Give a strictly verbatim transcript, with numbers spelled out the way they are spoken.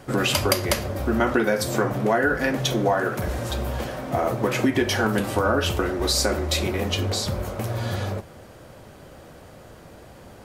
reverse spring in. Remember, that's from wire end to wire end, uh, which we determined for our spring was seventeen inches.